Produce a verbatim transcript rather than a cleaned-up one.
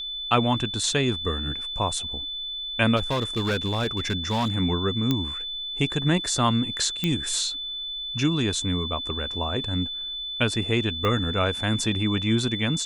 I wanted to save Bernard if possible, and I thought if the red light which had drawn him were removed, he could make some excuse. Julius knew about the red light, and as he hated Bernard, I fancied he would use it against